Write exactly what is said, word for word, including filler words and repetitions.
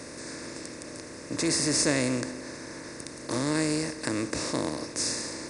And Jesus is saying, I am part